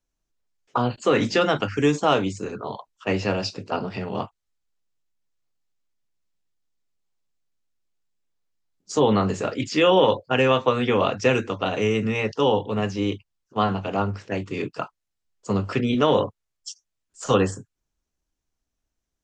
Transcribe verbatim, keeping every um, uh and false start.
あ、そう、一応なんかフルサービスの会社らしくて、あの辺は。そうなんですよ。一応、あれはこの要は ジャル とか エーエヌエー と同じ、まあなんかランク帯というか、その国の、そうです。